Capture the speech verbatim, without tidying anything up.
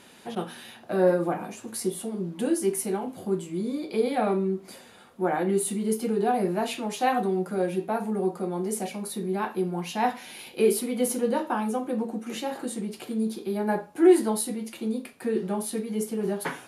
Euh, voilà, je trouve que ce sont deux excellents produits et euh, voilà, le, celui d'Estée Lauder est vachement cher, donc euh, je vais pas vous le recommander, sachant que celui-là est moins cher. Et celui d'Estée Lauder, par exemple, est beaucoup plus cher que celui de Clinique. Et il y en a plus dans celui de Clinique que dans celui d'Estée Lauder.